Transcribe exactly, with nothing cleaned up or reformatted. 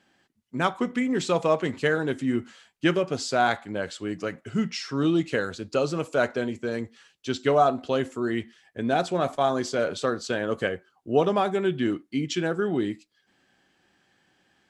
Now quit beating yourself up and caring if you give up a sack next week. Like, who truly cares? It doesn't affect anything. Just go out and play free. And that's when I finally said, started saying, okay, what am I going to do each and every week